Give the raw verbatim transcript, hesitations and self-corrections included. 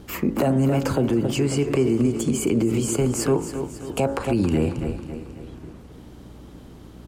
fut un des maîtres de Giuseppe de Nettis et de Vincenzo Caprile.